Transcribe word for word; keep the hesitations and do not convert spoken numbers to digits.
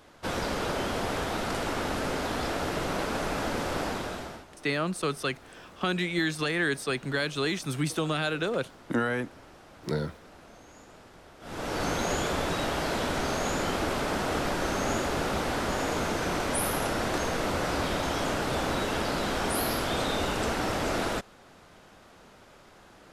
Down, so it's like one hundred years later, it's like, congratulations, we still know how to do it. Right. Yeah.